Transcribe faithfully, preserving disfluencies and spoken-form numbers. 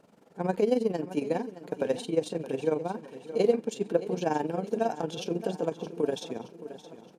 Amb aquella gent antiga, que pareixia sempre jove, era impossible posar en ordre els assumptes de la corporació.